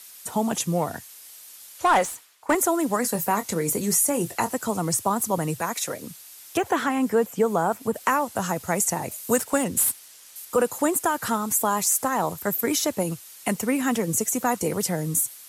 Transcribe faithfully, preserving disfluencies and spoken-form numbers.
So much more. Plus, Quince only works with factories that use safe, ethical, and responsible manufacturing. Get the high-end goods you'll love without the high price tag with Quince. Go to quince.com slash style for free shipping and three sixty-five day returns.